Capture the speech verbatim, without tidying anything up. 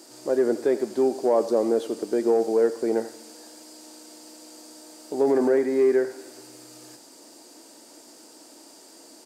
Might even think of dual quads on this with the big oval air cleaner. Aluminum radiator.